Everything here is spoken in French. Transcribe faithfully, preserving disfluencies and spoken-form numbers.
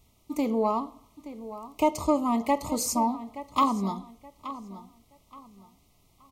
quatre-vingts quatre cents âmes.